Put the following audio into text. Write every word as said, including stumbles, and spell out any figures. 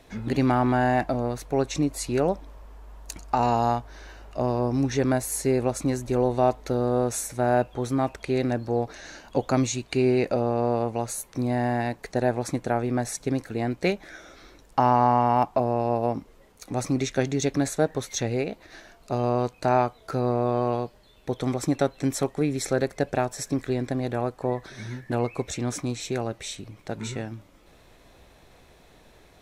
kdy máme společný cíl a můžeme si vlastně sdělovat své poznatky nebo okamžiky, vlastně, které vlastně trávíme s těmi klienty. A vlastně když každý řekne své postřehy, tak potom vlastně ta, ten celkový výsledek té práce s tím klientem je daleko, mm-hmm. daleko přínosnější a lepší. Takže... Mm-hmm.